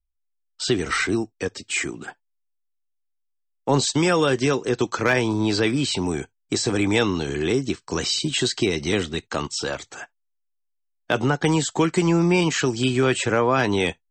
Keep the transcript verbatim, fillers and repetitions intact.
совершил это чудо. Он смело одел эту крайне независимую и современную леди в классические одежды концерта. Однако нисколько не уменьшил ее очарование